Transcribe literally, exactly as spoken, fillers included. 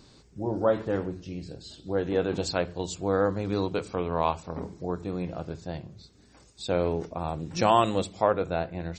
we're right there with Jesus, where the other disciples were, maybe a little bit further off, or were doing other things. So um, John was part of that inner